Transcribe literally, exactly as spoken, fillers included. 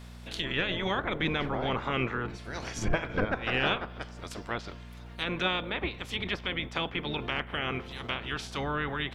Thank you. Yeah, you are going to be number right. one hundred. I just realized that. Yeah. yeah. That's impressive. And uh, maybe if you could just maybe tell people a little background about your story, where you